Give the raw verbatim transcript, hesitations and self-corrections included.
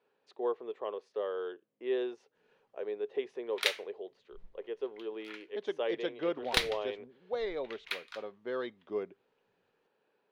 score from the Toronto Star is, I mean, the tasting note definitely holds true. Like, it's a really it's exciting, a, it's a good wine. wine. Just way overscored, but a very good